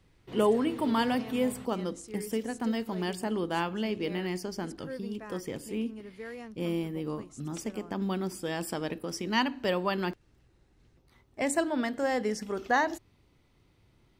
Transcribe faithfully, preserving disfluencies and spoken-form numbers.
Lo único malo aquí es cuando estoy tratando de comer saludable y vienen esos antojitos y así. Eh, digo, no sé qué tan bueno sea saber cocinar, pero bueno, es el momento de disfrutar.